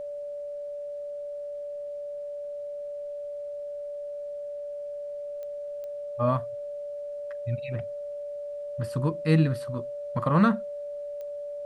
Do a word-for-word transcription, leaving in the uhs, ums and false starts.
اه، جميلة. بالسجق، ايه اللي بالسجق؟ مكرونة؟